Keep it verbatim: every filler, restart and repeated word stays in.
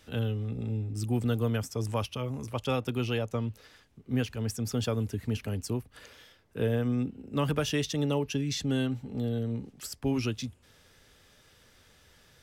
z głównego miasta, zwłaszcza, zwłaszcza dlatego, że ja tam mieszkam, jestem sąsiadem tych mieszkańców. No chyba się jeszcze nie nauczyliśmy współżyć.